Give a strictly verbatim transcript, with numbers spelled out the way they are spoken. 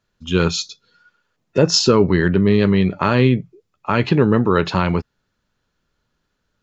just, that's so weird to me. I mean, I I can remember a time with